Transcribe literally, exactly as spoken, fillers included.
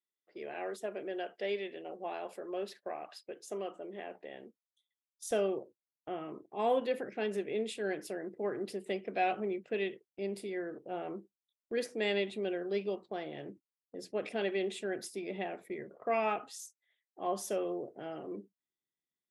few. Ours haven't been updated in a while for most crops, but some of them have been. So um, all the different kinds of insurance are important to think about when you put it into your um, risk management or legal plan. Is what kind of insurance do you have for your crops? Also, um,